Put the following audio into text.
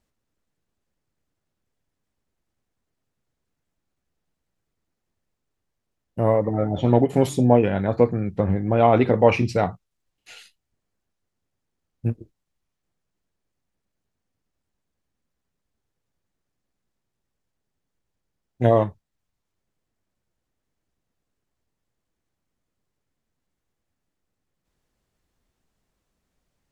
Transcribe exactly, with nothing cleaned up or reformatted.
اه، ده عشان موجود في نص الميه، يعني اصلا انت الميه عليك اربعة وعشرين ساعه. مم. اه.